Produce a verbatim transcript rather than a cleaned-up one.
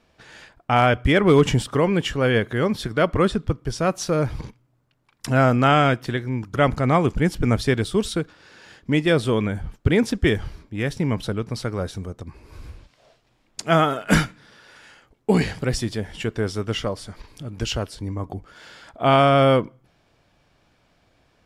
А первый очень скромный человек, и он всегда просит подписаться на телеграм-канал и, в принципе, на все ресурсы Медиазоны. В принципе, я с ним абсолютно согласен в этом. А... Ой, простите, что-то я задышался. Отдышаться не могу. А...